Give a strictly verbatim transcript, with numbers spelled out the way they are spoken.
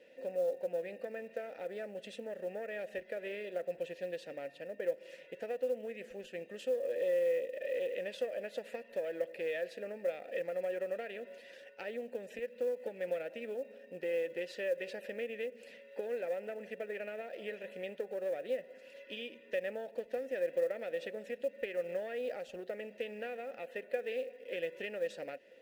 como, como bien comenta, había muchísimos rumores acerca de la composición de esa marcha, ¿no? Pero estaba todo muy difuso. Incluso eh, en, esos, en esos factos en los que a él se le nombra hermano mayor honorario, hay un concierto conmemorativo de, de, ese, de esa efeméride con la Banda Municipal de Granada y el Regimiento Córdoba diez. Y tenemos constancia del programa de ese concierto, pero no hay absolutamente nada acerca del estreno de esa marcha.